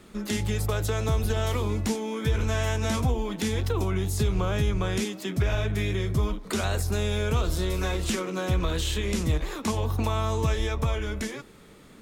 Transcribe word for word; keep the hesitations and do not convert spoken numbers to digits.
Тики с пацаном за руку, верно она будет. Улицы мои, мои тебя берегут. Красные розы на черной машине. Ох, мало я полюбил.